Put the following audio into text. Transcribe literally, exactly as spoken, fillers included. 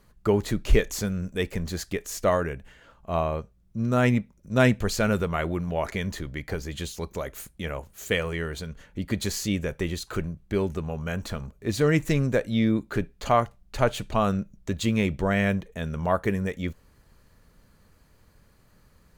go-to kits and they can just get started. Uh, ninety percent of them I wouldn't walk into because they just looked like, you know, failures, and you could just see that they just couldn't build the momentum. Is there anything that you could talk touch upon the Jing-A brand and the marketing that you've